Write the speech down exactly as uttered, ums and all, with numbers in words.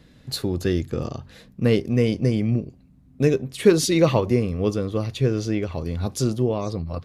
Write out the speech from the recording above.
出这个那那那一幕，那个确实是一个好电影，我只能说它确实是一个好电影，它制作啊什么